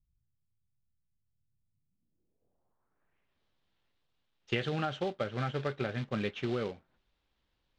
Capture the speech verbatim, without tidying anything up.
Si es una sopa, es una sopa que la hacen con leche y huevo.